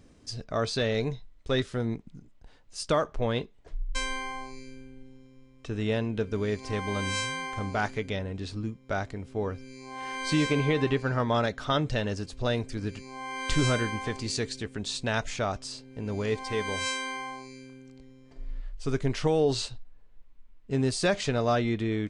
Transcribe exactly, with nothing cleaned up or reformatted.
are saying play from start point to the end of the wavetable and come back again and just loop back and forth. So you can hear the different harmonic content as it's playing through the two hundred fifty-six different snapshots in the wavetable. So the controls in this section allow you to